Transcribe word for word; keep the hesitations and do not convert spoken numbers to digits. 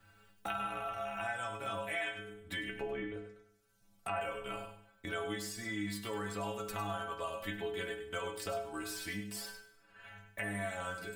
Uh, I don't know. And do you believe it? I don't know. You know, we see stories all the time about people getting notes on receipts. And